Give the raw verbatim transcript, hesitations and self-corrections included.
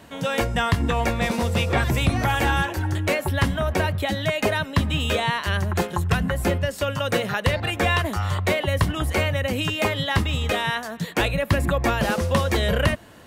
Dándome música sin parar. Es la nota que alegra mi día. Resplandeciente solo deja de brillar. Él es luz, energía en la vida. Aire fresco para poder